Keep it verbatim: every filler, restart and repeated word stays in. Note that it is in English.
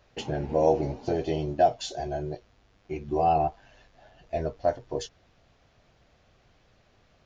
involving thirteen ducks and an iguana and a platypus.